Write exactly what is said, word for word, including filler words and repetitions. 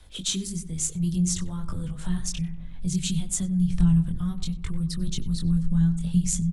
She chooses this and begins to walk a little faster, as if she had suddenly thought of an object towards which it was worthwhile to hasten.